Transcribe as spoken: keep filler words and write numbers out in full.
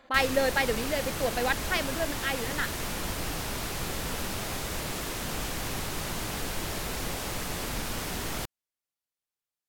ไปเลยไปเดี๋ยวนี้เลยไปตรวจไปวัดไข้มันด้วยมันไออยู่นั่นน่ะ